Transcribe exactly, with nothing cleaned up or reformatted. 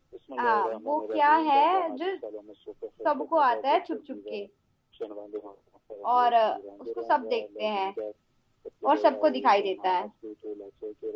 हाँ, वो क्या है जो सबको आता है छुप छुप के, और उसको सब देखते हैं और सबको दिखाई देता है।